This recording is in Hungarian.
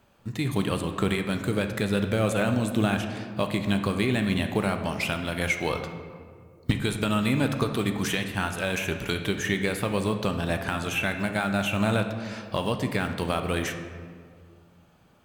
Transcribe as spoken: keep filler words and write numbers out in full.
Ti hogy azok körében következett be az elmozdulás, akiknek a véleménye korábban semleges volt? Miközben a német katolikus egyház elsöprő többséggel szavazott a melegházasság megáldása mellett, a Vatikán továbbra is